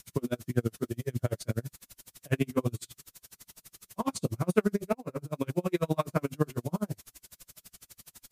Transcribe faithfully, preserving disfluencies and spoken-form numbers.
putting that together for the Impact Center. And he goes, awesome, how's everything going? I'm like, well, you know, a lot of time in Georgia, why?